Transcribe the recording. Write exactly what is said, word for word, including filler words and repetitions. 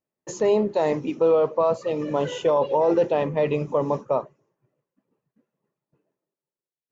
At the same time, people were passing my shop all the time heading for Mecca.